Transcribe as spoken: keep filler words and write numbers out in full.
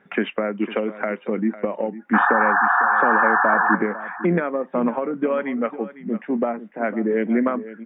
کشور دچار سرسالی و آب بیشتر از سالهای قبل بوده. این نوسان‌ها رو داریم و خب تو بحث تغییر اقلیم هم